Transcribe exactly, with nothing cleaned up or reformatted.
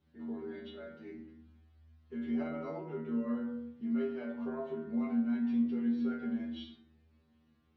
before the H I D. If you have an older door, you may have Crawford one and nineteen thirty-second inch